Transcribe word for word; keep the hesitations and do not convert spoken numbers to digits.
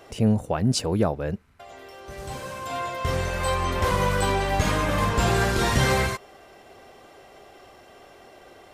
听环球要闻。